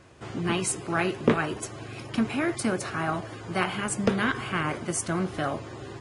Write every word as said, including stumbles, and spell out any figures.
nice bright white compared to a tile that has not had the stone fill